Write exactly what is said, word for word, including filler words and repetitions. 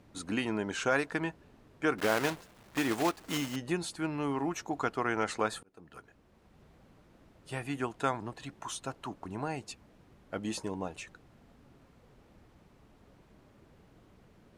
с глиняными шариками, пергамент, перевод и единственную ручку, которая нашлась в этом доме. «Я видел там внутри пустоту, понимаете?» — объяснил мальчик.